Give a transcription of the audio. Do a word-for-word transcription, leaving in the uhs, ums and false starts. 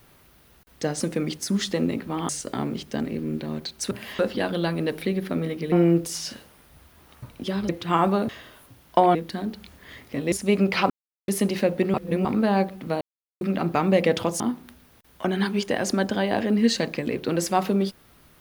dessen für mich zuständig war, dass ähm, ich dann eben dort zwölf Jahre lang in der Pflegefamilie gelebt und ja, gelebt habe und gelebt hat. Deswegen kam ein bisschen die Verbindung mit Bamberg, weil Jugend am Bamberg ja trotzdem war. Und dann habe ich da erstmal drei Jahre in Hirscheid gelebt und es war für mich